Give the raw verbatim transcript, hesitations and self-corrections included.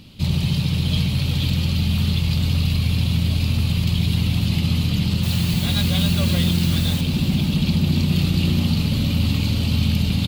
Kanan, kanan to, Bray. Kanan.